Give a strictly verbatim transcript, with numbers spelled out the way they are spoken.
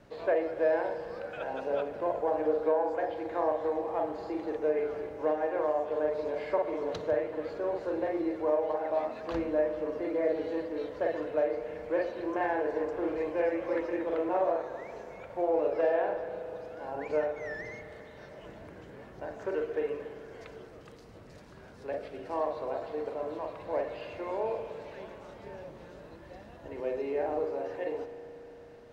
Stayed there, and uh, got one who was gone. Bletchley Castle unseated the rider after making a shocking mistake, but still Sir Ladies well by about three lengths from Big Ed is into second place. Rescue Man is improving very quickly, but another faller there, and uh, that could have been Bletchley Castle actually, but I'm not quite sure. Anyway, the others are heading